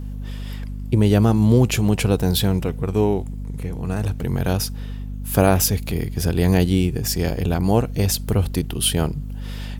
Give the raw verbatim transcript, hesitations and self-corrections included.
Y me llama mucho, mucho la atención. Recuerdo que una de las primeras frases que, que salían allí decía: el amor es prostitución.